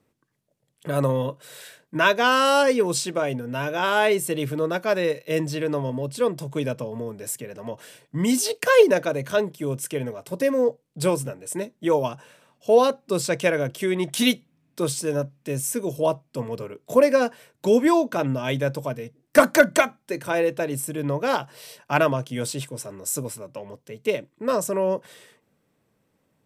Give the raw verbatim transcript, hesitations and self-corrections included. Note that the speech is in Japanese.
あの長いお芝居の長いセリフの中で演じるのももちろん得意だと思うんですけれども、短い中で緩急をつけるのがとても上手なんですね。要はほわっとしたキャラが急にキリッとしてなってすぐほわっと戻る、これがごびょうかんの間とかでガッガッガッって変えれたりするのが荒牧慶彦さんの凄さだと思っていて、まあその